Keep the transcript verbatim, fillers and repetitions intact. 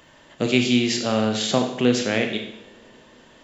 okay he's uh sockless right